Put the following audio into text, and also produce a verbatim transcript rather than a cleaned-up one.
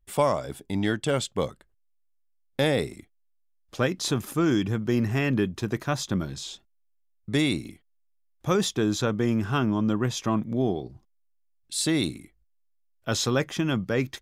five in your test book. A. Plates of food have been handed to the customers. B. Posters are being hung on the restaurant wall. C. A selection of baked